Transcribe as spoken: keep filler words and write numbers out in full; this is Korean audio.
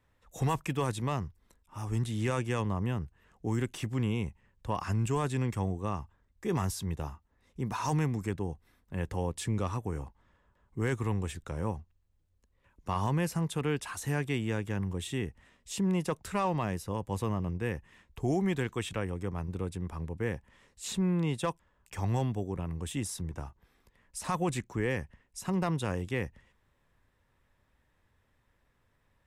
고맙기도 하지만 아, 왠지 이야기하고 나면 오히려 기분이 더 안 좋아지는 경우가 꽤 많습니다. 이 마음의 무게도 더 증가하고요. 왜 그런 것일까요? 마음의 상처를 자세하게 이야기하는 것이 심리적 트라우마에서 벗어나는데 도움이 될 것이라 여겨 만들어진 방법에 심리적 경험 보고라는 것이 있습니다. 사고 직후에 상담자에게